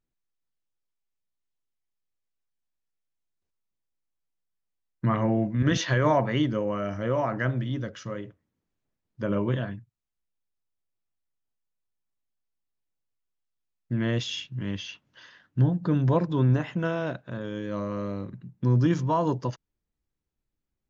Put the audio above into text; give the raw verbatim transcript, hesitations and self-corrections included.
ما هو مش هيقع بعيد، هو هيقع جنب ايدك شوية. ده لو وقع يعني. ماشي ماشي. ممكن برضو ان احنا آه، نضيف بعض التفاصيل